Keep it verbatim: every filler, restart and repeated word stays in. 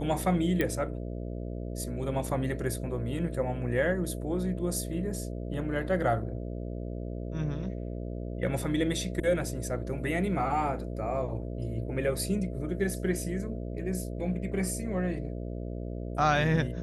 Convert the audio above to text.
uma família, sabe? Se muda uma família para esse condomínio, que é uma mulher, o esposo e duas filhas, e a mulher tá grávida. Uhum. E é uma família mexicana, assim, sabe? Então, bem animado e tal. E como ele é o síndico, tudo que eles precisam, eles vão pedir pra esse senhor aí, né? Ah, é? E,